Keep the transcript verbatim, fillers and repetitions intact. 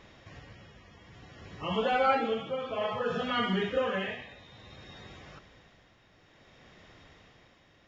Ahmedabad municipal કોર્પોરેશનના મિત્રોને